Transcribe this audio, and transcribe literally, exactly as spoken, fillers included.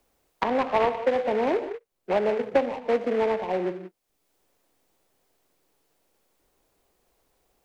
انا خلاص كده تمام ولا لسه محتاج ان انا اتعالج؟